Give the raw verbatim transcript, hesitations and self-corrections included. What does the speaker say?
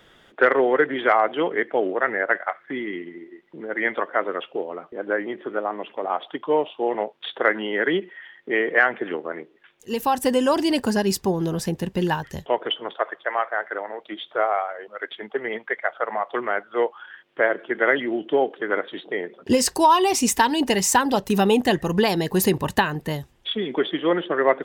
Terrore, disagio e paura nei ragazzi nel rientro a casa da scuola. E dall'inizio dell'anno scolastico sono stranieri e, e anche giovani. Le forze dell'ordine cosa rispondono se interpellate? So che sono state chiamate anche da un autista recentemente che ha fermato il mezzo per chiedere aiuto o chiedere assistenza. Le scuole si stanno interessando attivamente al problema e questo è importante. Sì, in questi giorni sono arrivate